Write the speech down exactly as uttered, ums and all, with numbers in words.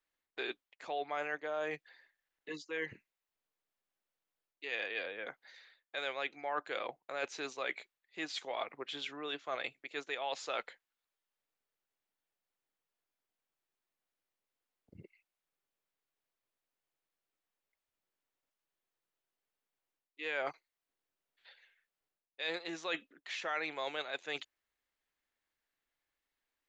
the coal miner guy is there. Yeah, yeah, yeah. And then like Marco, and that's his like his squad, which is really funny because they all suck. Yeah. And his like shining moment, I think